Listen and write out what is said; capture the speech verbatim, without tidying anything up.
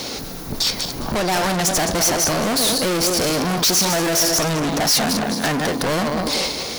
Hola, buenas tardes a todos. Este, muchísimas gracias por la invitación, ante todo.